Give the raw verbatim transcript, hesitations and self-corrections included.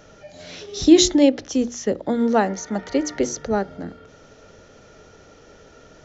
хищные птицы онлайн смотреть бесплатно